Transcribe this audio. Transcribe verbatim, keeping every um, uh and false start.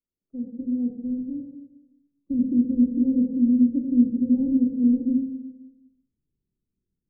Continuaciones consigue un florecimiento cultural y económico.